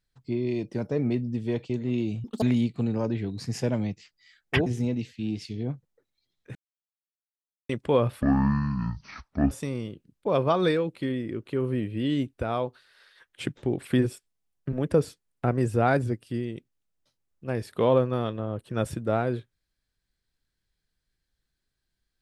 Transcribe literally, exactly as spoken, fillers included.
porque tenho até medo de ver aquele, aquele ícone lá do jogo, sinceramente. Ô, vizinha difícil, viu? E, pô, foi, tipo, assim, pô, valeu o que, o que eu vivi e tal. Tipo, fiz muitas amizades aqui na escola, na, na- aqui na cidade.